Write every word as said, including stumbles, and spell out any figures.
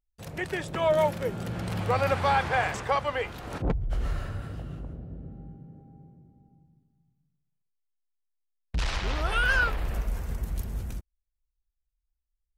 Get this door open! Running a bypass. Cover me.